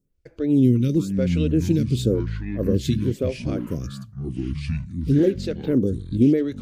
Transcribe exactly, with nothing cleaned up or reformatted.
Bringing you another special edition episode of our Seat Yourself podcast. In late September, you may recall